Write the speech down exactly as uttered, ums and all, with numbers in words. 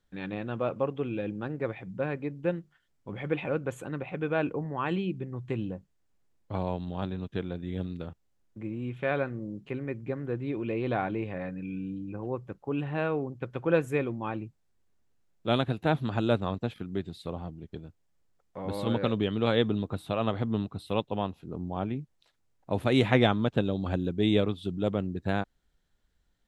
يعني انا بقى برضو ال- المانجا بحبها جدا، وبحب الحلويات، بس انا بحب بقى الام علي بالنوتيلا. اه، ام علي نوتيلا دي جامده. دي فعلا كلمة جامدة دي قليلة عليها، يعني اللي هو بتاكلها وانت بتاكلها ازاي الام علي. لا انا اكلتها في محلات، ما عملتهاش في البيت الصراحه قبل كده. بس هما اه. كانوا بيعملوها ايه بالمكسرات، انا بحب المكسرات طبعا في الام علي، او في اي حاجه عامه، لو مهلبيه رز بلبن بتاع.